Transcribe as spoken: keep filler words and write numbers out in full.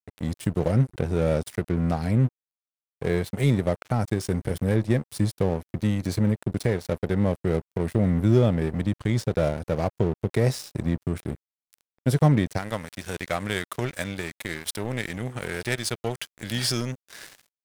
i Thyborøn, der hedder Triple Nine, øh, som egentlig var klar til at sende personalet hjem sidste år, fordi det simpelthen ikke kunne betale sig for dem at føre produktionen videre med, med de priser, der, der var på, på gas lige pludselig. Men så kom de i tanke om, at de havde de gamle kulanlæg øh, stående endnu. Øh, det har de så brugt lige siden.